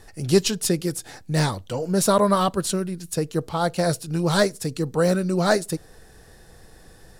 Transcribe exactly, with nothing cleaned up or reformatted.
and get your tickets now. Don't miss out on the opportunity to take your podcast to new heights, take your brand to new heights. Take